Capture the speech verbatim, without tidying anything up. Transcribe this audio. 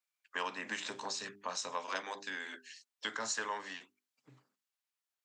Mais au début, je te conseille pas, ça va vraiment te, te casser l'envie.